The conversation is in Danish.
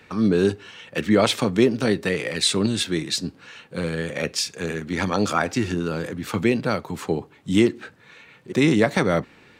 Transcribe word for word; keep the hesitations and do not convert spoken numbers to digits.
med, at vi også forventer i dag af sundhedsvæsen, at vi har mange rettigheder, at vi forventer at kunne få hjælp. Det, jeg kan være